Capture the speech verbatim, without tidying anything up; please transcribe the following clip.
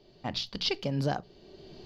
Match the chickens up.